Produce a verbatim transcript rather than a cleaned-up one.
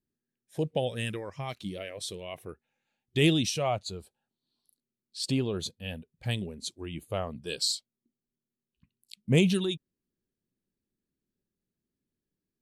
football and or hockey, I also offer daily shots of Steelers and Penguins where you found this. Major League